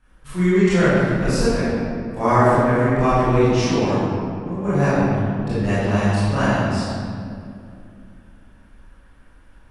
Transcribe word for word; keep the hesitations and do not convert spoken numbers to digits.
If we returned to the Pacific, far from every populated shore, what would happen to Ned Land's plans?